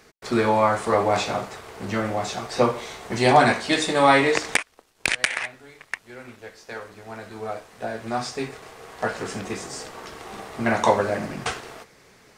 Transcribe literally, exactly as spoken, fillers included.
to the O R for a washout, a joint washout. So if you have an acute synovitis, very angry, you don't inject steroids. You want to do a diagnostic arthrocentesis. I'm going to cover that in a minute.